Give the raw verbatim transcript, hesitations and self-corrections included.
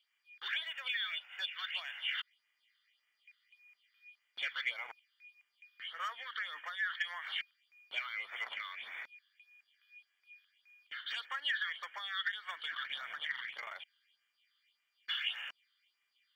Укрытие кавалерии, пять восемь. Сейчас пойдем, работаю. Работаю по верхнему. Давай, выхожу справа. Сейчас по нижнему, что по горизонту. Сейчас по нижнему.